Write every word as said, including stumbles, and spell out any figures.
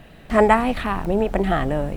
ทานได้ค่ะไม่มีปัญหาเลย